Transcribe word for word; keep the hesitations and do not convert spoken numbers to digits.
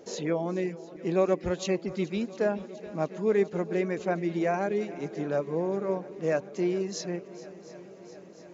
i loro progetti di vita, ma pure i problemi familiari e di lavoro, le attese.